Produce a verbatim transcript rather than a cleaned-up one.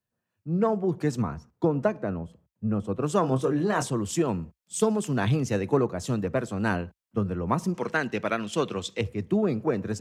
No busques más. Contáctanos. Nosotros somos la solución. Somos una agencia de colocación de personal donde lo más importante para nosotros es que tú encuentres